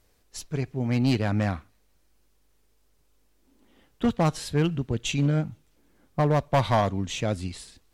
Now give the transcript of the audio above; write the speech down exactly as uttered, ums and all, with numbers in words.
spre pomenirea mea. Tot astfel, după cină, a luat paharul și a zis: